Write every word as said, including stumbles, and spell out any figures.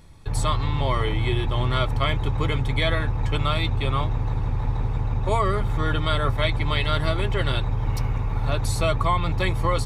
something, or you don't have time to put them together tonight, you know, or for the matter of fact, you might not have internet. That's a common thing for us